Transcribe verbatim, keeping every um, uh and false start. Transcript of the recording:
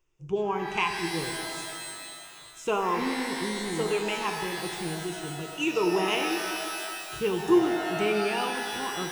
born Kathy Williams. So, mm-hmm. so there may have been a transition, but either way, killed it. Danielle was born.